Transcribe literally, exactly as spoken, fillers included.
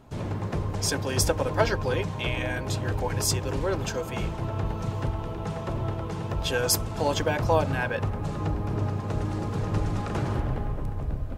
Simply step on the pressure plate and you're going to see a little word on the trophy. Just pull out your back claw and nab it.